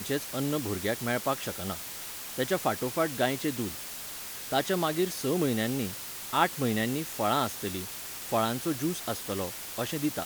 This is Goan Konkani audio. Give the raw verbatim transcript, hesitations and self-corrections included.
चेंच अन्न भुरग्याक मेळपाक शकना. तेच्या फाटोफाट गायचें दूद. ताच्या मागीर स म्हयन्यांनी, आठ म्हयन्यांनी फळां आसतलीं, फळांचो ज्यूस आसतलो, अशें दिता.